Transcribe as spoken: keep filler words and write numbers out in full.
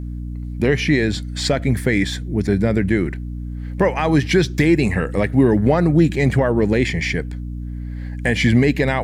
There she is, sucking face with another dude. Bro, I was just dating her. Like, we were one week into our relationship, and she's making out